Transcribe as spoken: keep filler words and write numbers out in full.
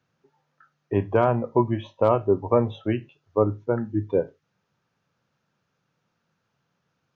Et d'Anne Augusta de Brunswick-Wolfenbüttel.